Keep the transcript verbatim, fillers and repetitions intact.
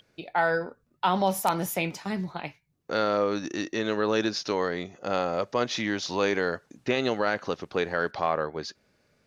are almost on the same timeline. Uh, in a related story, uh, a bunch of years later, Daniel Radcliffe, who played Harry Potter, was